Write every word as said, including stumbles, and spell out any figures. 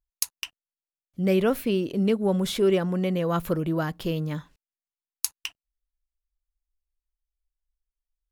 Nairobi nĩguo mũciĩ ũrĩa mũnene wa bũrũri wa Kenya.